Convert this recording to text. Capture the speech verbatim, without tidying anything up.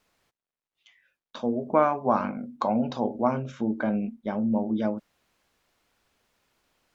土瓜灣港島灣附近有無遊